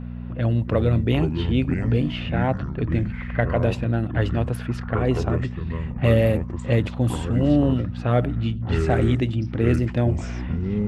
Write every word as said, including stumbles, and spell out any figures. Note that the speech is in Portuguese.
É um programa bem antigo, bem chato. Eu tenho que ficar cadastrando as notas fiscais, sabe? É, é de consumo, sabe? De, de saída de empresa. Então,